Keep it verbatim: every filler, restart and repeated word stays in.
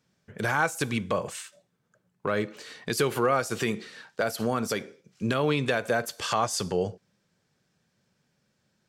It has to be both, right? And so for us, I think that's one, it's like knowing that that's possible